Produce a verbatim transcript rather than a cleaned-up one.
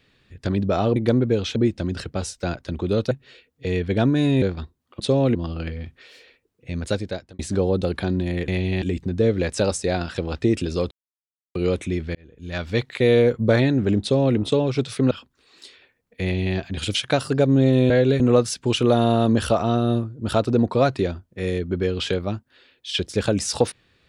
תמיד בער, גם בבאר שבע, תמיד חיפש את הנקודות, וגם רצון, כלומר, מצאתי את המסגרות דרכן להתנדב, לייצר עשייה חברתית, לזהות פריות לי ולהיאבק בהן, ולמצוא למצוא שותפים לך. אני חושב שכך גם נולד הסיפור של המחאה, מחאת הדמוקרטיה בבאר שבע, שהצליחה לסחוף